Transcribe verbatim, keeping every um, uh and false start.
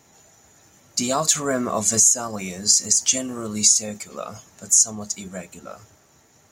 The outer rim of Vesalius is generally circular, but somewhat irregular.